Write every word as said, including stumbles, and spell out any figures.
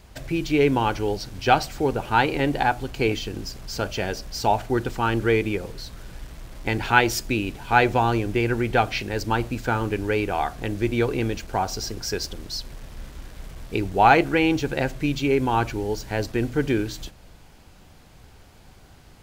F P G A modules just for the high-end applications such as software-defined radios and high-speed, high-volume data reduction as might be found in radar and video image processing systems. A wide range of F P G A modules has been produced